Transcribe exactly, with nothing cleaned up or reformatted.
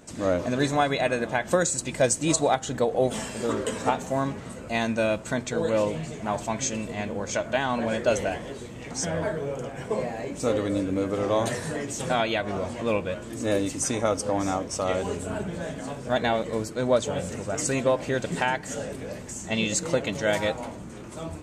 Right. And the reason why we added a pack first is because these will actually go over the platform, and the printer will malfunction and or shut down when it does that. So, so do we need to move it at all? Uh, yeah, we will, a little bit. Yeah, you can see how it's going outside. Right now, it was, it was running full blast. So you go up here to pack, and you just click and drag it.